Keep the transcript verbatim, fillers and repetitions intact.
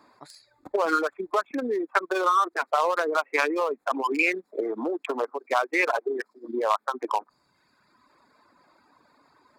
Bueno, la situación de San Pedro Norte hasta ahora, gracias a Dios, estamos bien, eh, mucho mejor que ayer. Ayer fue un día bastante complicado.